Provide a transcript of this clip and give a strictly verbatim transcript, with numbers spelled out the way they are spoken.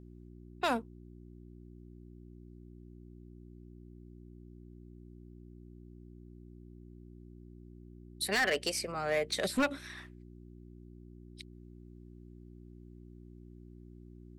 Huh. Suena riquísimo, de hecho.